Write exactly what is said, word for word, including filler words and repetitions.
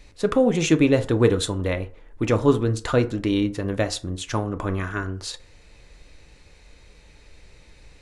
Suppose you should be left a widow someday, with your husband's title deeds and investments thrown upon your hands.